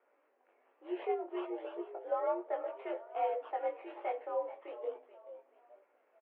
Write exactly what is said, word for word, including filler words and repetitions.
Yishun Green Link, Lorong Temechut and Cemetry Central, Street eight.